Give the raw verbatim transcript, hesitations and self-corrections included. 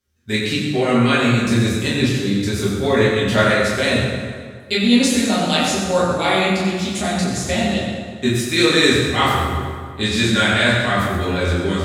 They keep pouring money into this industry to support it and try to expand it. If the industry's on life support, why do we keep trying to expand it? It still is profitable. It's just not as profitable as it was